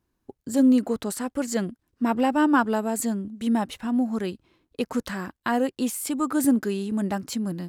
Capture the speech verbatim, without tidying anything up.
जोंनि गथ'साफोरजों माब्लाबा माब्लाबा जों बिमा बिफा महरै एखुथा आरो इसेबो गोजोन गैयै मोन्दांथि मोनो।